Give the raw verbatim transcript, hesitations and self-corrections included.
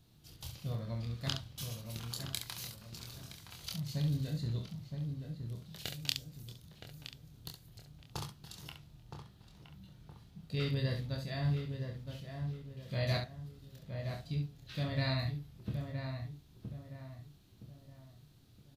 rồi phải còn cắt, rồi phải còn cắt, sách hướng dẫn sử dụng, sách hướng dẫn sử dụng, sách hướng dẫn sử dụng. Ok, bây giờ chúng ta sẽ bây giờ chúng ta sẽ cài đặt cài đặt chiếc camera này, camera này.